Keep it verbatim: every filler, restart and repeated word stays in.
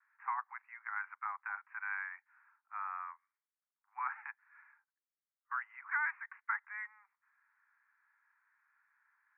talk with you guys about that today. Um, what, are you guys expecting